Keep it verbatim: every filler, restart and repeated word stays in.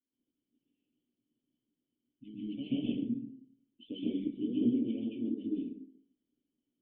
You came so you could live out your dream.